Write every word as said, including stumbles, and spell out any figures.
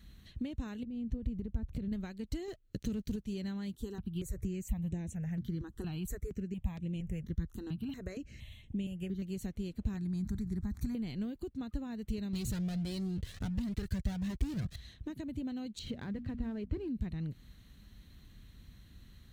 මේ පාර්ලිමේන්තුවට ඉදිරිපත් කරන වගට තොරතුරු තියෙනවායි කියලා අපි ගිය සතියේ සඳුදා සඳහන් කිරීමක් කළා. ඒ සතිය තුරදී පාර්ලිමේන්තුව ඉදිරිපත් කරනවා කියලා. හැබැයි මේ ගෙවිලා ගිය සතියේ ඒක පාර්ලිමේන්තුවට ඉදිරිපත් කළේ නැහැ. නොයෙකුත් මතවාද තියෙනවා මේ සම්බන්ධයෙන් අභ්‍යන්තර කතා බහ තියෙනවා. මම කැමති මනෝජ් අද කතාව එතනින් පටන්